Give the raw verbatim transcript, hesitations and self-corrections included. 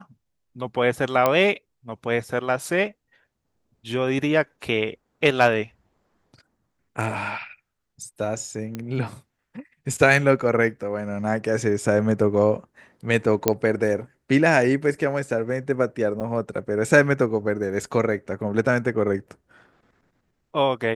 No puede ser la B, no puede ser la C. Yo diría que es la D. Ah, estás en lo, estás en lo correcto. Bueno, nada que hacer, esa vez me tocó, me tocó perder. Pilas ahí, pues que vamos a estar veinte patearnos otra, pero esa vez me tocó perder, es correcta, completamente correcto. Ok.